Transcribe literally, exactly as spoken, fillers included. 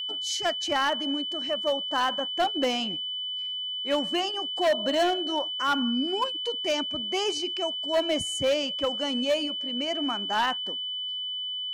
muito chateada e muito revoltada também. Eu venho cobrando há muito tempo, desde que eu comecei, que eu ganhei o primeiro mandato,